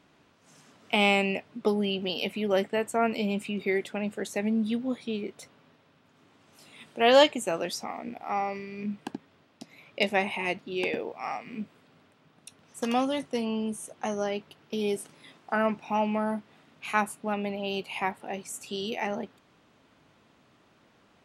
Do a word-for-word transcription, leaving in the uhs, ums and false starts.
And believe me, if you like that song and if you hear it twenty-four seven, you will hate it. But I like his other song, um, If I Had You. Um, some other things I like is Arnold Palmer, Half Lemonade, Half Iced Tea. I like